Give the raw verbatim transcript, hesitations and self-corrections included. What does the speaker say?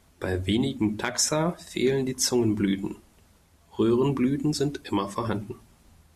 Bei wenigen Taxa fehlen die Zungenblüten, Röhrenblüten sind immer vorhanden.